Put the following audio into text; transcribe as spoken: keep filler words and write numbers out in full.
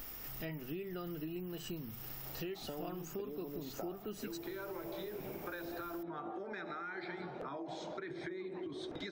and reeled on reeling machine. Threads form four cocoons, four to six. Eu quero aqui prestar uma homenagem aos prefeitos que